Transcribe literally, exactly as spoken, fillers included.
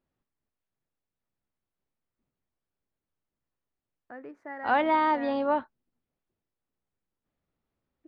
Hola Sara, ¿cómo Hola, bien, ¿y estás? vos?